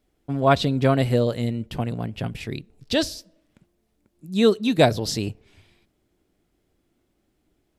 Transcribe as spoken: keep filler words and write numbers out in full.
from watching Jonah Hill in twenty-one Jump Street. Just, you you guys will see.